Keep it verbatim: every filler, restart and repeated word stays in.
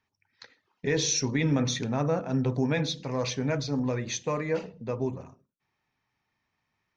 És sovint mencionada en documents relacionats amb la història de Buda.